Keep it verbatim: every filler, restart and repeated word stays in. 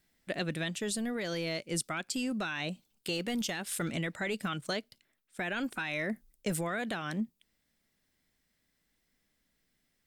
of Adventures in Aurelia is brought to you by Gabe and Jeff from Interparty Conflict, Fred on Fire, Ivora Dawn,